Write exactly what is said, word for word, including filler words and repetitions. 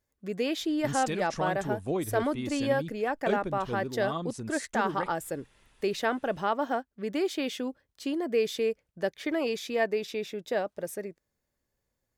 विदेशीयः व्यापारः समुद्रीय क्रियाकलापाः च उत्कृष्टाः आसन्। तेषां प्रभावः विदेशेषु चीनदेशे दक्षिण एशियादेशेषु च प्रसरित्।